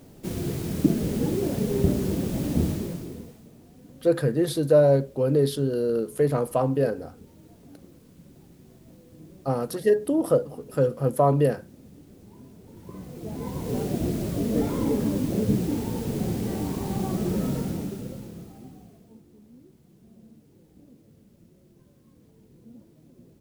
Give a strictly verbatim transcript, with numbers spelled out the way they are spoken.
这肯定是在国内是非常方便的啊，这些都很很很方便。